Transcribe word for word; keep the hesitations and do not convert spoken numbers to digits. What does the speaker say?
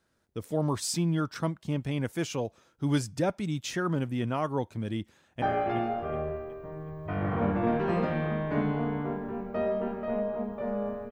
the former senior Trump campaign official who was deputy chairman of the inaugural committee. And